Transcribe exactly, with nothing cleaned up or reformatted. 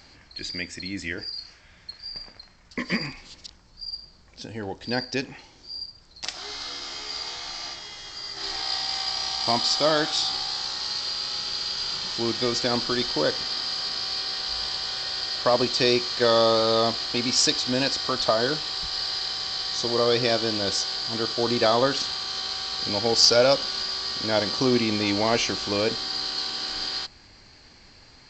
Just makes it easier. So here we'll connect it. Pump starts. Fluid goes down pretty quick. Probably take uh, maybe six minutes per tire. So what do I have in this? Under forty dollars in the whole setup, not including the washer fluid.